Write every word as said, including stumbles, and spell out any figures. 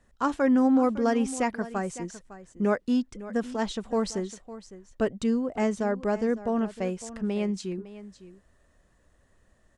Offer no more bloody sacrifices, nor eat the flesh of horses, but do as our brother Boniface commands you.